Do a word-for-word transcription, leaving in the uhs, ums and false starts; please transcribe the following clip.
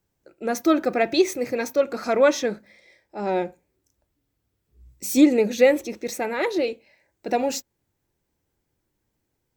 настолько прописанных и настолько хороших, э, сильных женских персонажей, потому что